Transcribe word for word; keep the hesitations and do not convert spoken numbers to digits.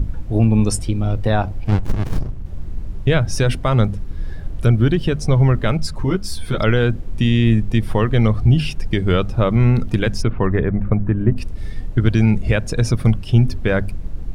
rund um das Thema der Herkunft. Ja, sehr spannend. Dann würde ich jetzt noch einmal ganz kurz für alle, die die Folge noch nicht gehört haben, die letzte Folge eben von Delikt, über den Herzesser von Kindberg